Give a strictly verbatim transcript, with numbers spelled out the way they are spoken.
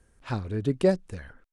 How did it get there?